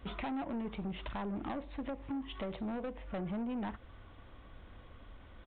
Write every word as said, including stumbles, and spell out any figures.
Sich keiner unnötigen Strahlung auszusetzen, stellte Moritz sein Handy nachts